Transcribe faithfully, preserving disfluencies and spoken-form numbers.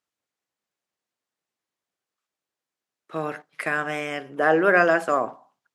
Porca merda, allora la so.